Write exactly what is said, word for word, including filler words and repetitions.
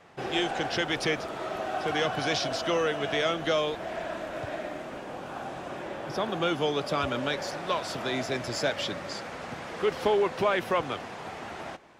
You've contributed to the opposition scoring with the own goal. He's on the move all the time and makes lots of these interceptions. Good forward play from them.